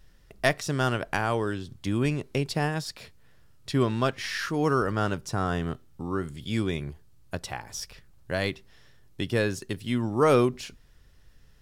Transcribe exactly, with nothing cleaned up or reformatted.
X amount of hours doing a task to a much shorter amount of time reviewing a task, right? Because if you wrote